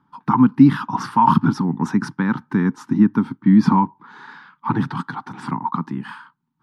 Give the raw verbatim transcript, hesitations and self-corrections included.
Da wir dich als Fachperson, als Experte jetzt hier bei uns haben, habe ich doch gerade eine Frage an dich.